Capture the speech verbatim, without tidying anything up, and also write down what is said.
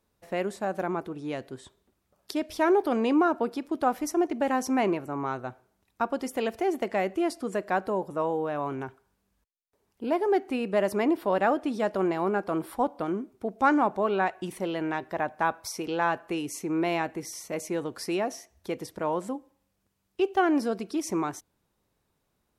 ενδιαφέρουσα δραματουργία τους. Και πιάνω το νήμα από εκεί που το αφήσαμε την περασμένη εβδομάδα, από τις τελευταίες δεκαετίες του δέκατου όγδοου αιώνα. Λέγαμε την περασμένη φορά ότι για τον αιώνα των φώτων, που πάνω απ' όλα ήθελε να κρατά ψηλά τη σημαία της αισιοδοξίας και της προόδου, ήταν ζωτική σημασία.